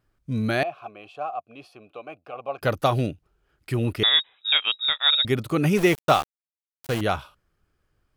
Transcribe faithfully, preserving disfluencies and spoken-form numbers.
मैं हमेशा अपनी सिमतों में गड़बड़ करता हूँ क्योंकि गिर्द को नहीं देखता। सयाह